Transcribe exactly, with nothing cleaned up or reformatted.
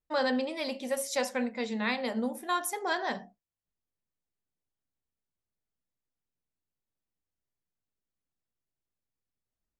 Mano, menina, ele quis assistir as Crônicas de Nárnia num final de semana.